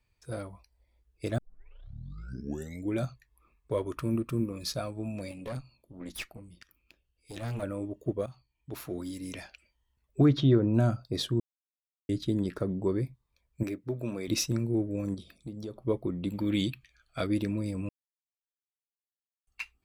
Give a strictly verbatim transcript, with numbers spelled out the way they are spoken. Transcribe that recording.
ssaawa era bwengula bwa butundutundu nsanvu mu mwenda ku buli kikumi era nga n'obukuba bufuuyirira. Wiiki yonna essuula y'ekyennyikaggobe ng'ebbugumu erisinga obungi lijja kuba ku diguli abiri mu emu.